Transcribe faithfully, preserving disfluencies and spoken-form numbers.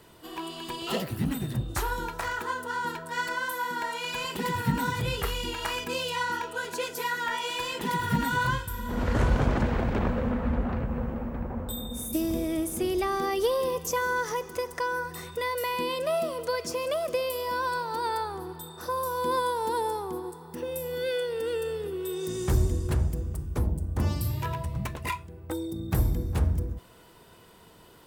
सिलसिला ये चाहत का न मैंने बुझने दिया हो,